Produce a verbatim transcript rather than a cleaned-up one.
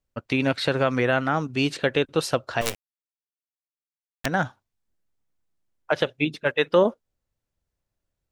और तीन अक्षर का मेरा नाम, बीच कटे तो सब खाए, है ना? अच्छा, बीच कटे तो